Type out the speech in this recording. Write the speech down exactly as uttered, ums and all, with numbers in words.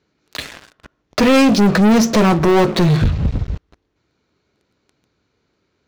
Трейдинг, место работы.